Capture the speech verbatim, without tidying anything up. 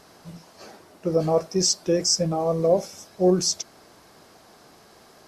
To the northeast takes in all of Old St.